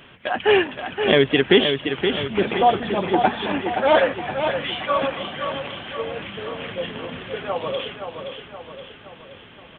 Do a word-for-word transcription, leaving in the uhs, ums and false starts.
Yeah, we see the fish. Yeah, we see the fish.